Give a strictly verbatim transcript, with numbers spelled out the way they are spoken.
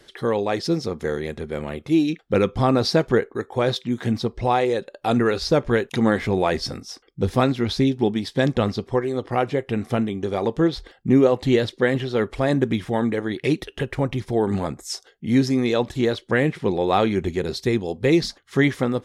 curl license, a variant of M I T, but upon a separate request, you can supply it under a separate commercial license. The funds received will be spent on supporting the project and funding developers. New L T S branches are planned to be formed every eight to twenty-four months. Using the L T S branch will allow you to get a stable base, free from the